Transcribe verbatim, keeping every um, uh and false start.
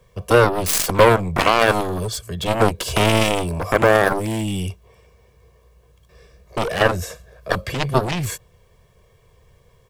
But there was Simone Biles, Regina King, Muhammad Ali. As a people, we've